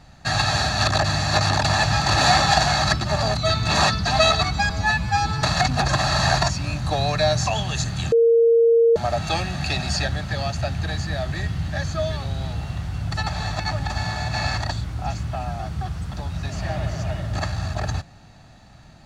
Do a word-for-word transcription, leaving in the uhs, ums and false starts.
Cinco horas. Todo ese tiempo. Maratón que inicialmente va hasta el trece de abril. Eso. Pero hasta donde sea necesario.